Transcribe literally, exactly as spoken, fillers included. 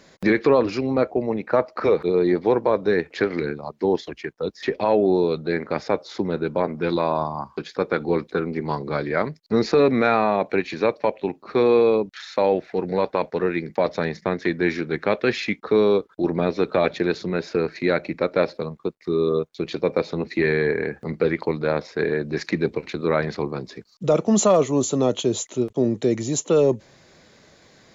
Directorul adjunct mi-a comunicat că e vorba de cererile la două societăți și au de încasat sume de bani de la societatea Gold Term din Mangalia, însă mi-a precizat faptul că s-au formulat apărări în fața instanței de judecată și că urmează ca acele sume să fie achitate astfel încât societatea să nu fie în pericol de a se deschide procedura insolvenței. Dar cum s-a ajuns în acest punct? Există